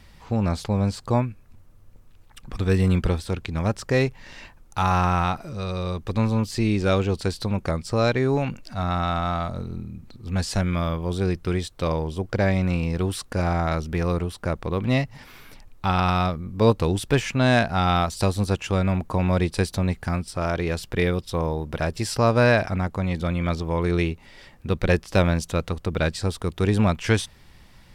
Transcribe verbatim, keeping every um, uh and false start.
na Slovensko pod vedením profesorky Novackej a e, potom som si založil cestovnú kanceláriu a sme sem vozili turistov z Ukrajiny, Ruska, z Bieloruska a podobne a bolo to úspešné a stal som sa členom komory cestovných kancelárií a sprievodcov v Bratislave a nakoniec oni ma zvolili do predstavenstva tohto bratislavského turizmu a čo je